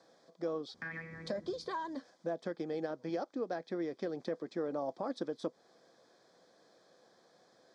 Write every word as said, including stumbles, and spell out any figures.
goes, turkey's done. That turkey may not be up to a bacteria-killing temperature in all parts of it, so